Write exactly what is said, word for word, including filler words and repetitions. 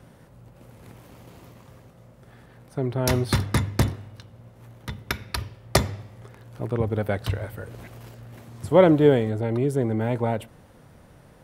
Sometimes a little bit of extra effort. So what I'm doing is I'm using the mag latch